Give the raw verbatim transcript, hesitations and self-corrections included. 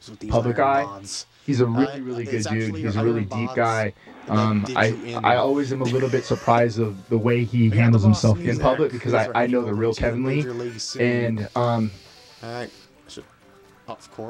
public eye. Mods. He's a really, really good dude. He's a really deep guy. Um, I I always am a little bit surprised of the way he handles himself in public, because I, I know the real Kevin Lee. And um, of course.